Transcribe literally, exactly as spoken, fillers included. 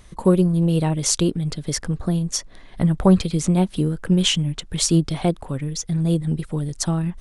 accordingly made out a statement of his complaints, and appointed his nephew a commissioner to proceed to headquarters and lay them before the Tsar.